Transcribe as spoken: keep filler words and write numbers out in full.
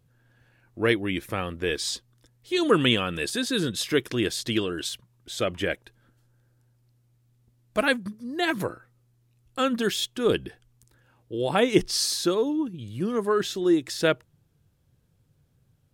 right where you found this. Humor me on this. This isn't strictly a Steelers subject. But I've never understood why it's so universally accepted